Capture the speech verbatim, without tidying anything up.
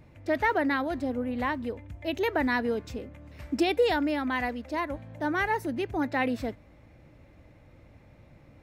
છતાં બનાવવો જરૂરી લાગ્યો એટલે બનાવ્યો છે, જેથી અમે અમારા વિચારો તમારા સુધી પહોંચાડી શકીએ.